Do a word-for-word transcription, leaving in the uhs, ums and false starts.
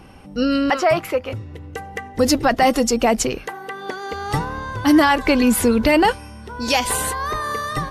अच्छा एक सेकेंड, मुझे पता है तुझे क्या चाहिए। अनारकली सूट है ना? यस।